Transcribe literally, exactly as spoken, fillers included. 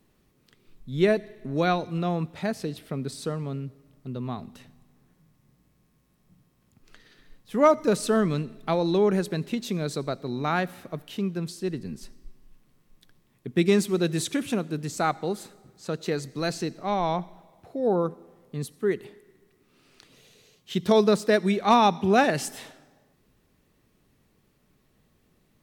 yet well-known passage from the Sermon on the Mount. Throughout the sermon, our Lord has been teaching us about the life of kingdom citizens. It begins with a description of the disciples, such as blessed are poor in spirit. He told us that we are blessed